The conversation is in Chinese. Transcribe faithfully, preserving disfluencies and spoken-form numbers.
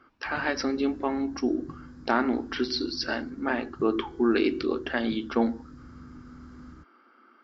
他还曾经帮助达努之子在麦格图雷德战役中